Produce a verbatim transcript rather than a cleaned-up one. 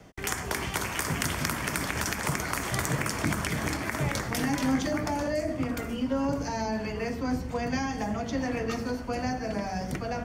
Buenas noches, padres. Bienvenidos al regreso a escuela, la noche de regreso a escuela de la escuela